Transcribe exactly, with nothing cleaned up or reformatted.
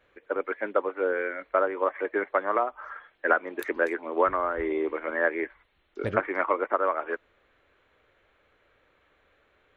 que representa pues eh, estar aquí con la selección española. El ambiente siempre aquí es muy bueno y pues venir aquí es Pero... casi mejor que estar de vacaciones.